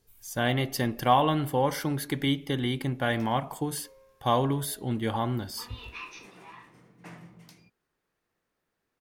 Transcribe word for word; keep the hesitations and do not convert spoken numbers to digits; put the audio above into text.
Seine zentralen Forschungsgebiete liegen bei Markus, Paulus und Johannes.